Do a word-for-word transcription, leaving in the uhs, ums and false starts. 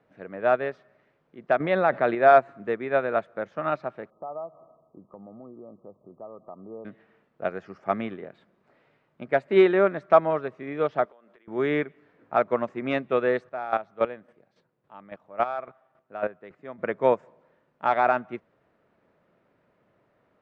enfermedades y también la calidad de vida de las personas afectadas y, como muy bien se ha explicado, también las de sus familias. En Castilla y León estamos decididos a contribuir al conocimiento de estas dolencias, a mejorar la detección precoz, a garantizar